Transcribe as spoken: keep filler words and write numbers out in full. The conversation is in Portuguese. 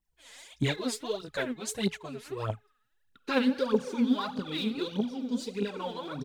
E é gostoso, cara. Eu gostei de quando eu fui lá. Cara, então, eu fui lá também, eu não vou conseguir lembrar o nome